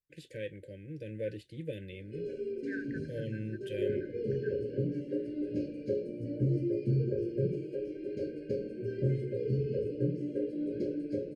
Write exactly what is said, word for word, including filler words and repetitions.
Möglichkeiten kommen, dann werde ich die wahrnehmen. Und ähm,